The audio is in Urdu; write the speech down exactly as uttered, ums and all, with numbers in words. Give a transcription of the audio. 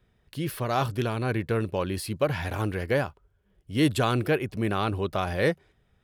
کی فراخ دلانہ ریٹرن پالیسی پر حیران رہ گیا۔ یہ جان کر اطمینان ہوتا ہے